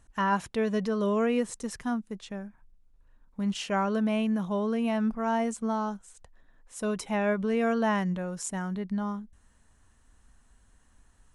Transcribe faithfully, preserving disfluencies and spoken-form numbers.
After the dolorous discomfiture, when Charlemagne the holy emperor is lost, so terribly Orlando sounded not.